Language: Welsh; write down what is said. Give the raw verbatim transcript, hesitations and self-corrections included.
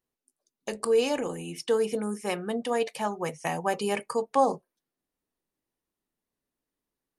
Y gwir oedd doedden nhw ddim yn dweud celwyddau wedi'r cwbl.